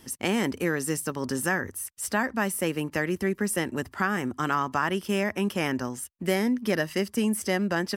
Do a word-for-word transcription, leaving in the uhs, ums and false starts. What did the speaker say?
and irresistible desserts. Start by saving thirty-three percent with Prime on all body care and candles. Then get a fifteen stem bunch